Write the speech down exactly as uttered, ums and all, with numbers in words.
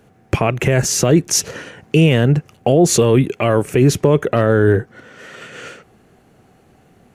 podcast sites, and also our Facebook, our